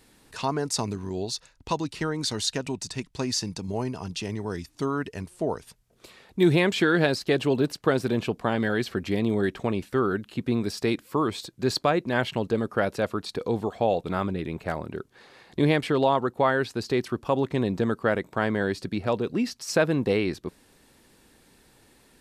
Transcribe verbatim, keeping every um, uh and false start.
Comments on the rules. Public hearings are scheduled to take place in Des Moines on January third and fourth. New Hampshire has scheduled its presidential primaries for January twenty-third, keeping the state first despite national Democrats' efforts to overhaul the nominating calendar. New Hampshire law requires the state's Republican and Democratic primaries to be held at least seven days before.